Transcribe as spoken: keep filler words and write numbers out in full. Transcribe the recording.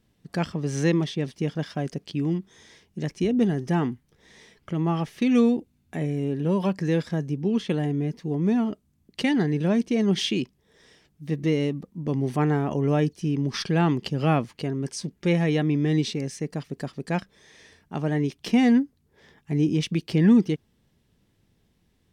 וככה, וזה מה שיבטיח לך את הקיום, אלא תהיה בן אדם. כלומר, אפילו אה, לא רק דרך הדיבור של האמת, הוא אומר, כן, אני לא הייתי אנושי. ובמובן, או לא הייתי מושלם כרב, כן, מצופה היה ממני שיעשה כך וכך וכך, אבל אני כן, אני, יש בי כנות, יש